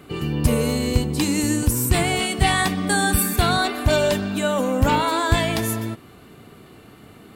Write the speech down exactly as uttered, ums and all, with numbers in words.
Did you say that the sun hurt your eyes?